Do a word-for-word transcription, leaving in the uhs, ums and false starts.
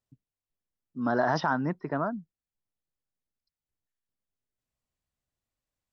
ما لقاهاش على النت كمان.